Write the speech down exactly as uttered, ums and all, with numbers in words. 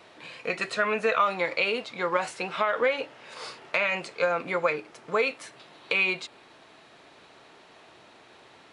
It determines it on your age, your resting heart rate, and um, your weight. Weight, age,